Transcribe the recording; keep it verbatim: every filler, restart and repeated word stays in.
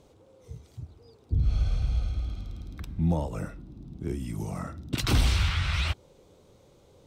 Mahler, there you are.